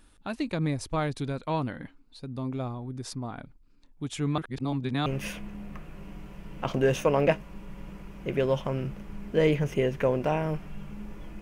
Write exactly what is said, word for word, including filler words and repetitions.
I think I may aspire to that honor, said Danglars with a smile, which remarked his non-denial. I can do this for longer. If you look on there, you can see it's going down.